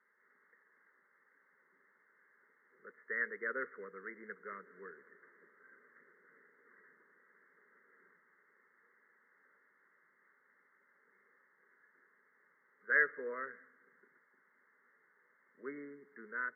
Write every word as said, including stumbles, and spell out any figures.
Let's stand together for the reading of God's Word. Therefore, we do not